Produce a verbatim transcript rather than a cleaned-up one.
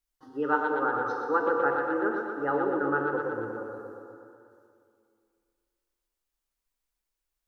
Lleva jugados cuatro partidos y aún no marcó puntos.